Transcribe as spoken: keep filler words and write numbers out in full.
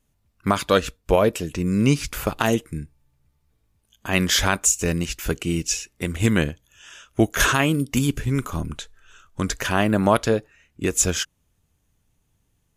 Macht euch Beutel, die nicht veralten, einen Schatz, der nicht vergeht, im Himmel, wo kein Dieb hinkommt und keine Motte ihr zerstört.